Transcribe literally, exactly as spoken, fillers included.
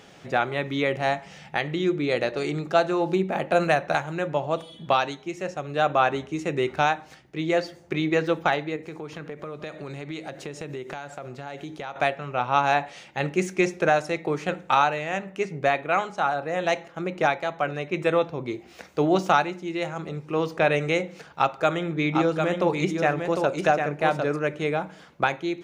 Jamia BEd है, NDU BEd है, तो इनका जो भी पैटर्न रहता है हमने बहुत बारीकी से समझा, बारीकी से देखा है। प्रीवियस प्रीवियस जो फाइव ईयर के क्वेश्चन पेपर होते हैं उन्हें भी अच्छे से देखा है, समझा है कि क्या पैटर्न रहा है एंड किस किस तरह से क्वेश्चन आ रहे हैं एंड किस बैकग्राउंड से आ रहे हैं, लाइक हमें क्या क्या पढ़ने की ज़रूरत होगी। तो वो सारी चीज़ें हम इनक्लोज करेंगे अपकमिंग वीडियोज़ में, तो इस चैनल को सब्सक्राइब करके आप जरूर रखिएगा। बाकी